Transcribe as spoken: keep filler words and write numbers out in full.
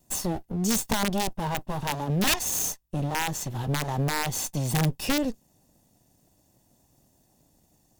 se distinguer par rapport à la masse, et là c'est vraiment la masse des incultes,